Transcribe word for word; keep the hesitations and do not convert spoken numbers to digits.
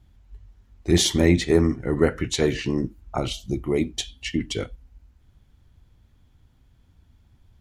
This made him a reputation as the great tutor.